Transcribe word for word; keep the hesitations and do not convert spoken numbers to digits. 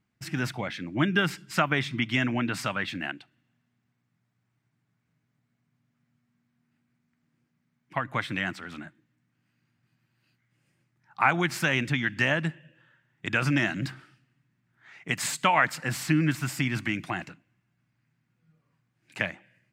ask you this question. When does salvation begin? When does salvation end? Hard question to answer, isn't it? I would say until you're dead, it doesn't end. It starts as soon as the seed is being planted. Okay.